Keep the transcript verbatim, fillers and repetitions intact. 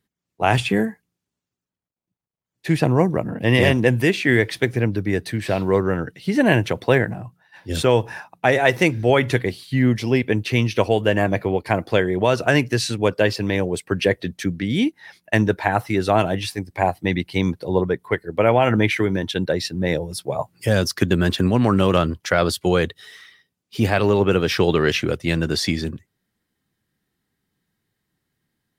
last year, Tucson Roadrunner. And, yeah. and, and this year you expected him to be a Tucson Roadrunner. He's an N H L player now. Yeah. So I, I think Boyd took a huge leap and changed the whole dynamic of what kind of player he was. I think this is what Dyson Mayo was projected to be and the path he is on. I just think the path maybe came a little bit quicker, but I wanted to make sure we mentioned Dyson Mayo as well. Yeah, it's good to mention. One more note on Travis Boyd. He had a little bit of a shoulder issue at the end of the season.